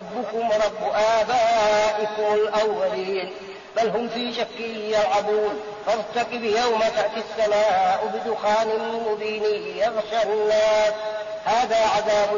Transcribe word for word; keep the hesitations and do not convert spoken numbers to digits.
ربكم رب آبائكم الأولين بل هم في شك يلعبون فارتقب يوم تأتي السماء بدخان مبين يغشى الناس هذا عذاب